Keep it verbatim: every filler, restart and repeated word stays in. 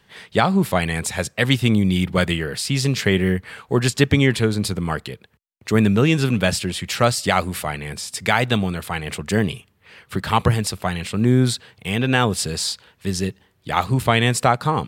Yahoo Finance has everything you need, whether you're a seasoned trader or just dipping your toes into the market. Join the millions of investors who trust Yahoo Finance to guide them on their financial journey. For comprehensive financial news and analysis, visit yahoo finance dot com.